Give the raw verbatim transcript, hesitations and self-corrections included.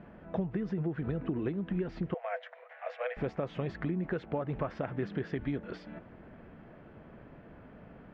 Com desenvolvimento lento e assintomático, as manifestações clínicas podem passar despercebidas.